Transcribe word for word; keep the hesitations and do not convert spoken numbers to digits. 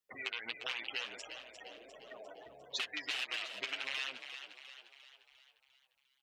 theater in the playing canvas. Check these guys out, moving around.